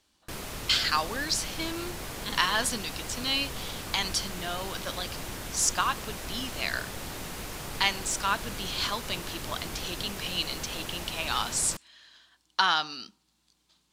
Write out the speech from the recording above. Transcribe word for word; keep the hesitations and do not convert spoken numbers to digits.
powers him Mhm. as a Nogitsune, and to know that, like, Scott would be there, and Scott would be helping people and taking pain and taking chaos. Um,